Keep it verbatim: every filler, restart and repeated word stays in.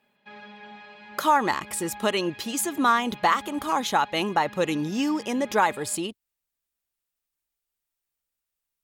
CarMax is putting peace of mind back in car shopping by putting you in the driver's seat